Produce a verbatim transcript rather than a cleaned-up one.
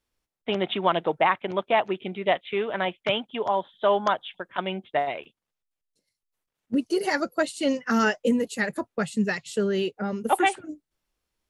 that you want to go back and look at, we can do that too. And I thank you all so much for coming today. We did have a question uh, in the chat, a couple questions actually. Um, the okay. first one